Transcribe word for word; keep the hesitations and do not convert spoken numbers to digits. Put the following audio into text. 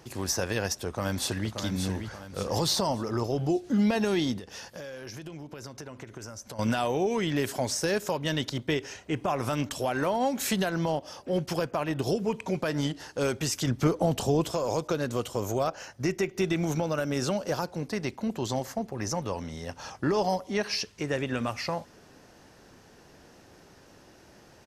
Vous le savez, reste quand même celui qui nous euh, ressemble, le robot humanoïde. Euh, je vais donc vous présenter dans quelques instants Nao. Il est français, fort bien équipé et parle vingt-trois langues. Finalement, on pourrait parler de robot de compagnie, euh, puisqu'il peut, entre autres, reconnaître votre voix, détecter des mouvements dans la maison et raconter des contes aux enfants pour les endormir. Laurent Hirsch et David Lemarchand.